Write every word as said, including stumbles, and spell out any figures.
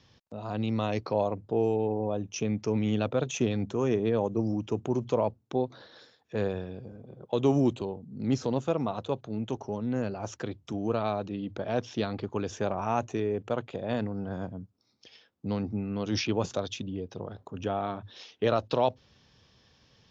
anima e corpo al centomila per cento e ho dovuto purtroppo, ehm, ho dovuto mi sono fermato appunto con la scrittura dei pezzi, anche con le serate, perché non non non riuscivo a starci dietro, ecco. Già era troppo